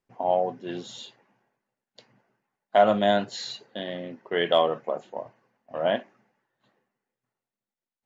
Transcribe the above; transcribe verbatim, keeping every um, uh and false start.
all these elements and create our platform. All right.